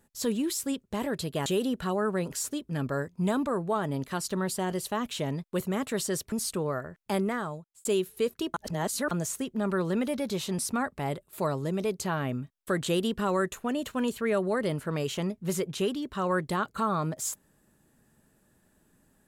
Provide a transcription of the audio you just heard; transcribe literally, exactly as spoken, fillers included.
so you sleep better together. J D Power ranks Sleep Number number one in customer satisfaction with mattresses per store. And now, save fifty percent on the Sleep Number Limited Edition Smart Bed for a limited time. For J D Power twenty twenty-three award information, visit j d power dot com.